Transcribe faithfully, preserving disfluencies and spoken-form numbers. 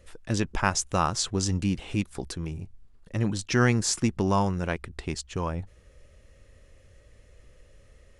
as it passed thus, was indeed hateful to me, and it was during sleep alone that I could taste joy.